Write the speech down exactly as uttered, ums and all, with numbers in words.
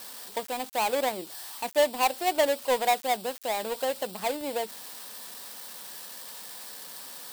उपोषण चालू राहील असे भारतीय दलित कोबराचे अध्यक्ष ॲडव्होकेट भाई विवेक